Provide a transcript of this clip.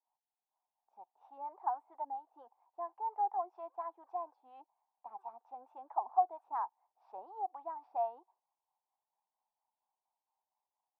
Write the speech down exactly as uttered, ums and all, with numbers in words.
这天堂似的美景让更多同学加入战局，大家争先恐后的抢，谁也不让谁。